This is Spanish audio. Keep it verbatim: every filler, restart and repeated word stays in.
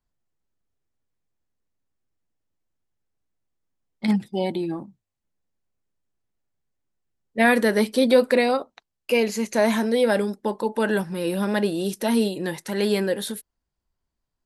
En serio. La verdad es que yo creo que él se está dejando llevar un poco por los medios amarillistas y no está leyendo lo suficiente.